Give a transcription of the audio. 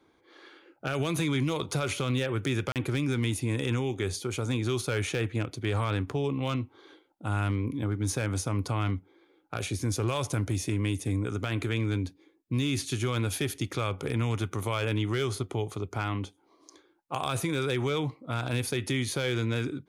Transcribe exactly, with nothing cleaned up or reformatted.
Uh, one thing we've not touched on yet would be the Bank of England meeting in, in August, which I think is also shaping up to be a highly important one. Um, you know, we've been saying for some time, actually since the last M P C meeting, that the Bank of England needs to join the fifty club in order to provide any real support for the pound. I think that they will, uh, and if they do so, then